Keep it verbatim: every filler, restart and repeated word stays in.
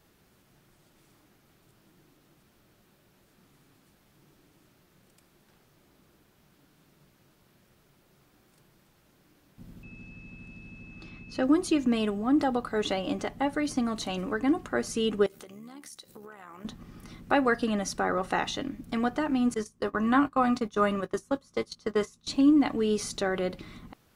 So once you've made one double crochet into every single chain, we're going to proceed with the next round by working in a spiral fashion. And what that means is that we're not going to join with the slip stitch to this chain that we started